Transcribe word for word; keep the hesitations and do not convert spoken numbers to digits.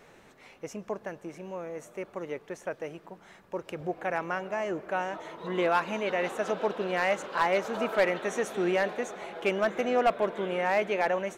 Es importantísimo este proyecto estratégico porque Bucaramanga Educada le va a generar estas oportunidades a esos diferentes estudiantes que no han tenido la oportunidad de llegar a una